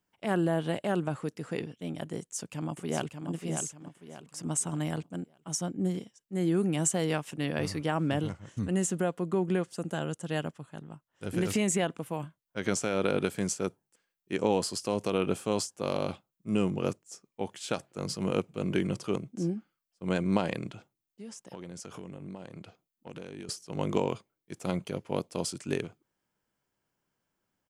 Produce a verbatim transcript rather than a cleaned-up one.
Eller elva sjuttiosju, ringa dit så kan man få hjälp. Kan man få hjälp, kan man få hjälp. Också massa annan hjälp. Men alltså, ni, ni unga säger jag, för nu är jag ju så gammal. Men ni är så bra på att googla upp sånt där och ta reda på själva. Det, Men det finns, finns hjälp att få. Jag kan säga det, det finns ett, i år så startade det första numret och chatten som är öppen dygnet runt. Mm. Som är Mind. Just det. Organisationen Mind. Och det är just som man går i tankar på att ta sitt liv.